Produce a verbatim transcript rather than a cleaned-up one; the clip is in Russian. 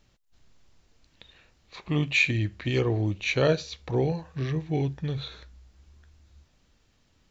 включи первую часть про животных